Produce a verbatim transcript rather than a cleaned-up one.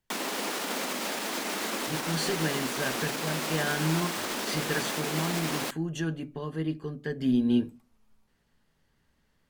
Di conseguenza, per qualche anno si trasformò in rifugio di poveri contadini.